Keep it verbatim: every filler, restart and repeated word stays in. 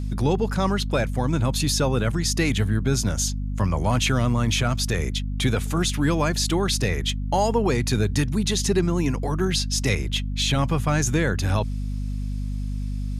the global commerce platform that helps you sell at every stage of your business. From the launch your online shop stage, to the first real-life store stage, all the way to the did we just hit a million orders stage, Shopify's there to help.